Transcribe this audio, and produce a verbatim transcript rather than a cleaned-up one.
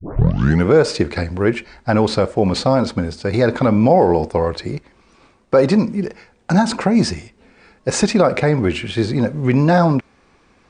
University of Cambridge and also a former science minister. He had a kind of moral authority, but he didn't, and that's crazy. A city like Cambridge, which is, you know, renowned